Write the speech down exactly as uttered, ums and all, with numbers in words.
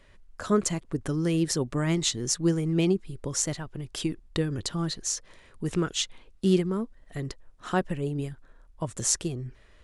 Contact with the leaves or branches will in many people set up an acute dermatitis with much edema and hyperemia of the skin.